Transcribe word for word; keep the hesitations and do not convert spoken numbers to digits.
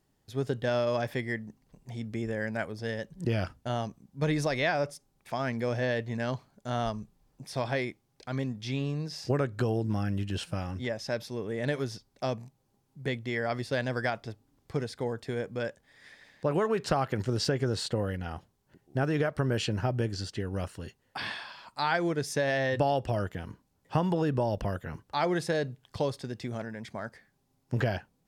with a doe. I figured he'd be there and that was it. Yeah. Um, but he's like, yeah, that's fine. Go ahead. You know? Um, so I, I'm in jeans. What a gold mine you just found. Yes, absolutely. And it was a big deer. Obviously I never got to put a score to it, but like, what are we talking for the sake of this story now? Now that you got permission, how big is this deer roughly? I would have said ballpark him. Humbly ballpark him. I would have said close to the two hundred inch mark. Okay.